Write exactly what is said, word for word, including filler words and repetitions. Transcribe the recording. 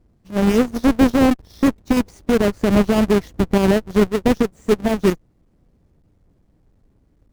jest, żeby rząd szybciej wspierał samorządy i szpitale, żeby doszedł sygnał, że